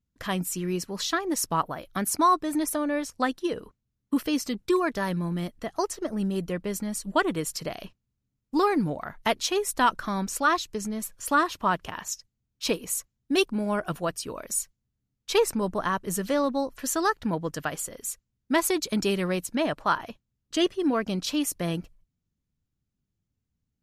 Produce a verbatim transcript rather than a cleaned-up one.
Kind series will shine the spotlight on small business owners like you, who faced a do-or-die moment that ultimately made their business what it is today. Learn more at chase.com slash business slash podcast. Chase, make more of what's yours. Chase mobile app is available for select mobile devices. Message and data rates may apply. J P Morgan Chase Bank